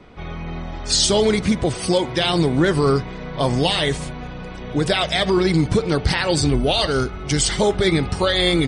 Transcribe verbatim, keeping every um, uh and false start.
So many people float down the river of life without ever even putting their paddles in the water, just hoping and praying